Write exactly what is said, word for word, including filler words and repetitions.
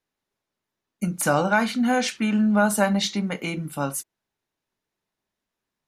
In zahlreichen Hörspielen war seine Stimme ebenfalls